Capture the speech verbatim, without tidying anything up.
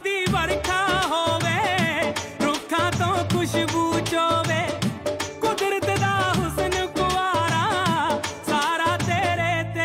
दी वर्खा होवे रुखा तो खुशबू चोवे कुदरत दा हुस्न कुआरा सारा तेरे ते